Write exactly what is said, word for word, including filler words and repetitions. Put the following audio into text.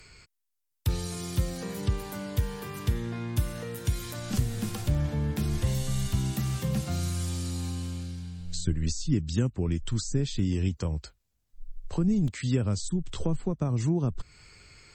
Celui-ci est bien pour les toux sèches et irritantes. Prenez une cuillère à soupe trois fois par jour après